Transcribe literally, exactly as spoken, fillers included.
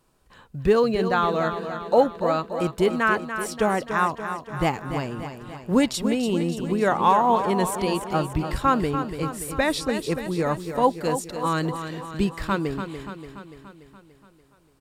Billion dollar Oprah, it did not start out that way, which means we are all in a state of becoming, especially if we are focused on becoming.